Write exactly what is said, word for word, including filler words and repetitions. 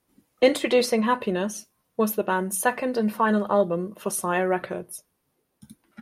"Introducing Happiness" was the band's second and final album for Sire Records.